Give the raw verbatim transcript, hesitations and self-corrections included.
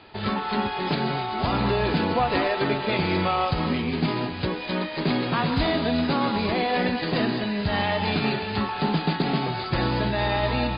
Wonder whatever became of me. I'm living on the air in Cincinnati, Cincinnati,